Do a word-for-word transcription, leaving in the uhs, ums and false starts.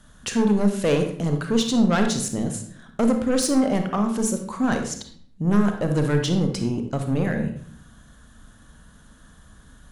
treating of faith and Christian righteousness, of the person and office of Christ, not of the virginity of Mary.